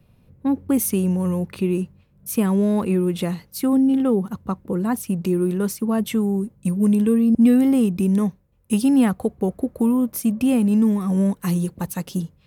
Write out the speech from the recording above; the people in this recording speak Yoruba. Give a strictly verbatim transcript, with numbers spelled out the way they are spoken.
Wọ́n pèsè ìmọ̀ràn òkèèrè ti àwọn èròjà tí ó nílò àpapọ̀ láti dẹ̀rọ̀ ìlọsíwájú ìwúnilórí ní orílẹ̀-èdè náà. Èyí ni àkópọ̀ kúkúrú ti díẹ̀ nínú àwọn àyè pàtàkì